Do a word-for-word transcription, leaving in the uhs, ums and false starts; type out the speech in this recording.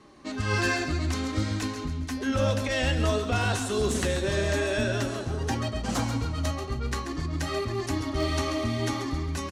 Lo que nos va a suceder